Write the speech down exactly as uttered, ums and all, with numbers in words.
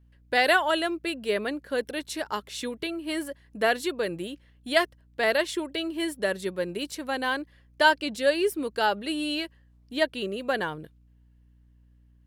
پیرا Olympic گیمَن خٲطرٕ چھِ اکھ شوٹنگ ہٕنٛز درجہٕ بندی یتھ پیرا شوٹنگ ہٕنٛز درجہٕ بندی چھِ وَنان تاکہِ جایز مُقابلہٕ یِیہِ یقینی بناونہٕ۔